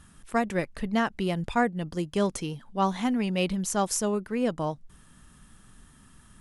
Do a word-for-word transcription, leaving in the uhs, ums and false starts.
Frederick could not be unpardonably guilty, while Henry made himself so agreeable.